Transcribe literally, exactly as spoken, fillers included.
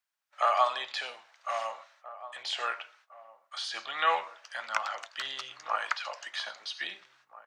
Uh, I'll need to uh, insert a sibling node, and I'll have B, my topic sentence B,